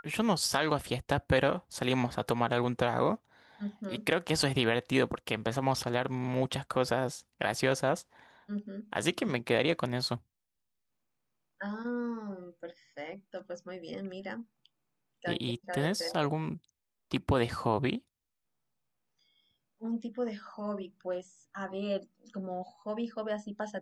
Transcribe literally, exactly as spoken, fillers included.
yo no salgo a fiestas, pero salimos a tomar algún trago. Y Ujú, creo que eso es divertido porque empezamos a hablar muchas cosas graciosas. ujú. Así que me quedaría con eso. Ah, perfecto, pues muy bien, mira, ¿Y, y cualquiera de tenés tres. algún tipo de hobby? Un tipo de hobby, pues, a ver, como hobby, hobby así